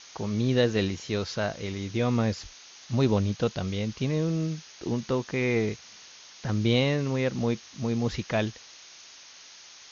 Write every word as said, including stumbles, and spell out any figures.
comida es deliciosa, el idioma es muy bonito también, tiene un, un toque también muy, her- muy, muy musical.